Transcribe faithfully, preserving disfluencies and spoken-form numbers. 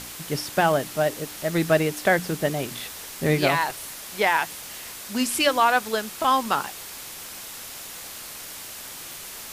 you spell it, but it, everybody, it starts with an H. There you go. Yes, yes. We see a lot of lymphoma.